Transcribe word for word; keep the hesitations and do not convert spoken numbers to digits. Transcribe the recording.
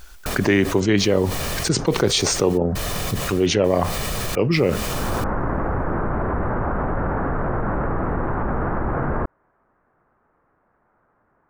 Gdy jej powiedział: chcę spotkać się z tobą, odpowiedziała: dobrze.